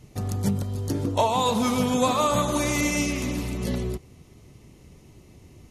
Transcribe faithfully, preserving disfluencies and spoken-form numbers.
All who are weak